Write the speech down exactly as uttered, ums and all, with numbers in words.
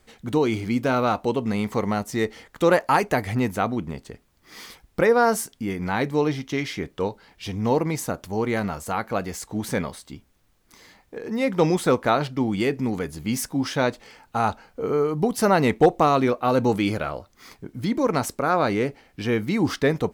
Kto ich vydáva a podobné informácie, ktoré aj tak hneď zabudnete. Pre vás je najdôležitejšie to, že normy sa tvoria na základe skúsenosti. Niekto musel každú jednu vec vyskúšať a e, buď sa na nej popálil, alebo vyhral. Výborná správa je, že vy už tento